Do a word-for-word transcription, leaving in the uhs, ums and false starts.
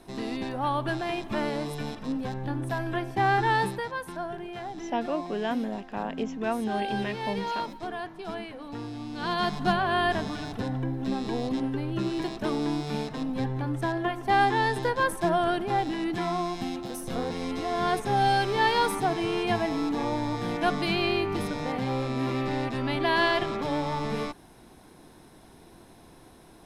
Du har mig fäst, din hjärtans allra käraste var sorgen. Sago Gula Melaka is well known in my hometown. För att jag är ung, att vara gulkronan, hon är inte tung. Din hjärtans allra käraste, vad sörjer du då? Jag sörjer, sörjer, jag sörjer väl nå. Jag vet ju så väl hur du mig lär gå.